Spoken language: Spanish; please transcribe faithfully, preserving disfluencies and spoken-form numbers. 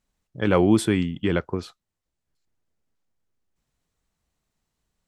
el abuso y, y el acoso.